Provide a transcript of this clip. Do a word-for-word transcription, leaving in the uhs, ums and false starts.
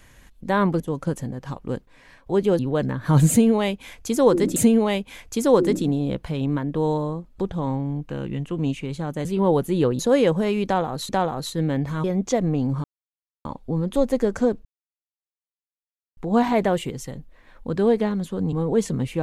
当然不是做课程的讨论。我有疑问啊，好，是因为其实我这几是因为其实我这几年也陪蛮多不同的原住民学校在，是因为我自己有，所以也会遇到老师到老师们他先证明哈，我们做这个课不会害到学生，我都会跟他们说，你们为什么需要